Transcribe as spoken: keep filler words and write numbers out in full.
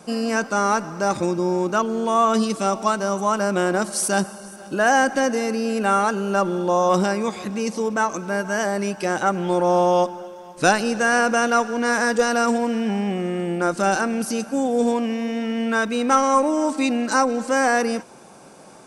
يتعد حدود الله فقد ظلم نفسه لا تدري لعل الله يحدث بعد ذلك أمرا فإذا بلغن أجلهن فأمسكوهن بمعروف أو فارق